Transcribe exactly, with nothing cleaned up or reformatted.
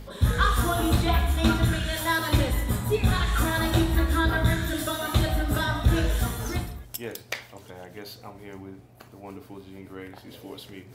Yes, okay, I guess I'm here with the wonderful Jean Grace. She's forced me